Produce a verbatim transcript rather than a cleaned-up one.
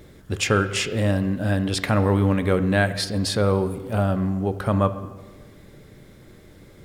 the church and, and just kind of where we want to go next. And so um, we'll come up